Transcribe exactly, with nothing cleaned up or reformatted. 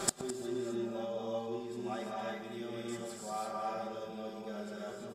Please leave a like, like, video, and subscribe. I love you guys.